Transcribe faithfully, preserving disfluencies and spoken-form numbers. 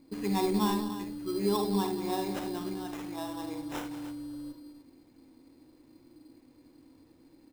En alemán estudió humanidades en la Universidad de Valencia.